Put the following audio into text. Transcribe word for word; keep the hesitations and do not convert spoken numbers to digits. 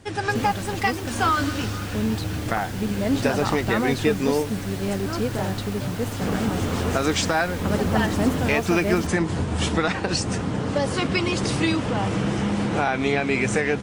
Und wie die Menschen aber auch damals schon wussten, die Realität war natürlich ein bisschen anders. Also gostar, é tudo aquilo que sempre esperaste. Sempre neste frio, pá. Ah, minha amiga,